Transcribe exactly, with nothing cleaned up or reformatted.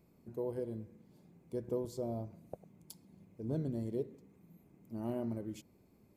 Go ahead and get those uh, eliminated. All right, I'm going to be